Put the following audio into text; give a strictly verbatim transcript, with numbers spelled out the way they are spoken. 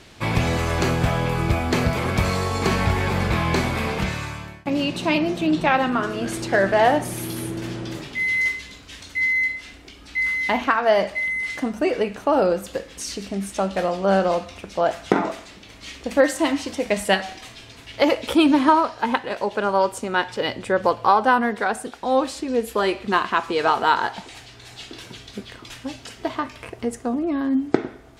Are you trying to drink out of Mommy's Tervis? I have it completely closed, but she can still get a little driblet out. The first time she took a sip, it came out, I had to open a little too much and it dribbled all down her dress, and oh, she was like not happy about that. Like, what the heck is going on?